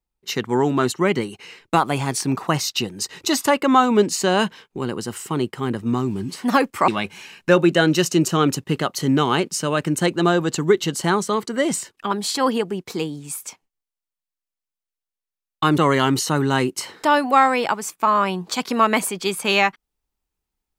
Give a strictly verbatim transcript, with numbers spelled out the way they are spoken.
Richard were almost ready, but they had some questions. Just take a moment, sir. Well, it was a funny kind of moment. No problem. Anyway, they'll be done just in time to pick up tonight, so I can take them over to Richard's house after this. I'm sure he'll be pleased. I'm sorry I'm so late. Don't worry, I was fine. Checking my messages here.